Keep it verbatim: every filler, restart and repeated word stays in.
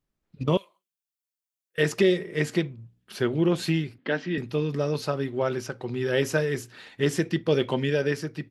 No, es que, es que seguro sí, casi en todos lados sabe igual esa comida, esa es ese tipo de comida de ese tipo